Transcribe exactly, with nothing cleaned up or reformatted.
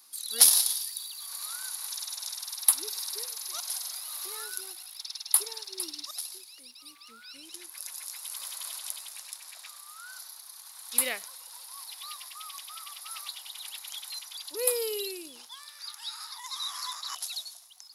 You stupid. Get out of here. Get out of here, you stupid little gator. Give me that. Whee!